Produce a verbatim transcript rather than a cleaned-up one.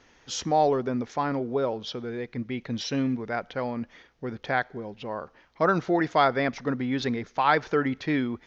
smaller than the final weld so that it can be consumed without telling where the tack welds are. one hundred forty-five amps, we're going to be using a five thirty-two